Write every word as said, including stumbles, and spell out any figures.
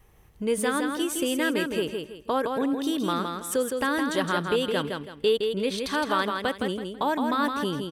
निज़ाम की सेना में थे और उनकी माँ सुल्तान जहाँ बेगम एक निष्ठावान पत्नी और माँ थीं।